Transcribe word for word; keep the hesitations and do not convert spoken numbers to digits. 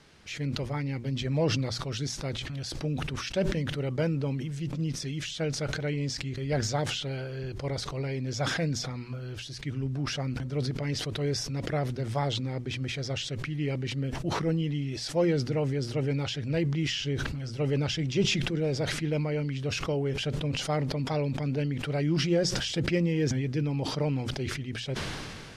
świętowania będzie można skorzystać z punktów szczepień, które będą i w Witnicy, i w Strzelcach Krajeńskich. Jak zawsze po raz kolejny zachęcam wszystkich Lubuszan. Drodzy Państwo, to jest naprawdę ważne, abyśmy się zaszczepili, abyśmy uchronili swoje zdrowie, zdrowie naszych najbliższych, zdrowie naszych dzieci, które za chwilę mają iść do szkoły przed tą czwartą falą pandemii, która już jest. Szczepienie jest jedyną ochroną w tej chwili przed